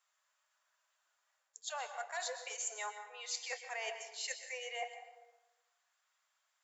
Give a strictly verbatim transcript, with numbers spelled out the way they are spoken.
джой покажи песню мишки фредди четыре